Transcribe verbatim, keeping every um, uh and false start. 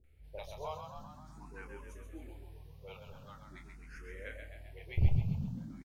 Das Wort der Wurzel U wird praktisch schwer, der wichtig.